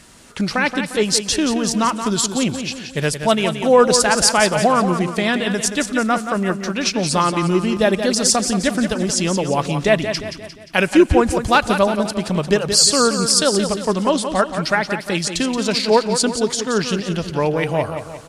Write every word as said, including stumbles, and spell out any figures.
Contracted Phase two is not for the squeamish. It has plenty of gore to satisfy the horror movie fan, and it's different enough from your traditional zombie movie that it gives us something different than we see on The Walking Dead each week. At a few points, the plot developments become a bit absurd and silly, but for the most part, Contracted Phase two is a short and simple excursion into throwaway horror.